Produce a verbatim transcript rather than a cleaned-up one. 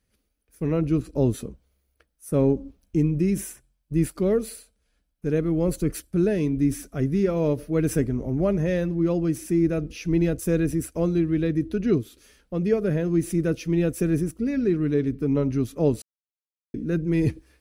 for non-Jews also. So in this discourse, the Rebbe wants to explain this idea of, wait a second, on one hand, we always see that Shmini Atzeres is only related to Jews. On the other hand, we see that Shmini Atzeres is clearly related to non-Jews also. Let me